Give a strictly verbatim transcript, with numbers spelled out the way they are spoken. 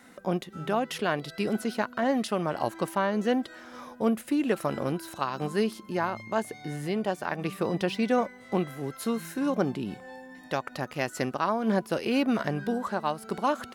und Deutschland, die uns sicher allen schon mal aufgefallen sind. Und viele von uns fragen sich, ja, was sind das eigentlich für Unterschiede und wozu führen die? Doktor Kerstin Braun hat soeben ein Buch herausgebracht,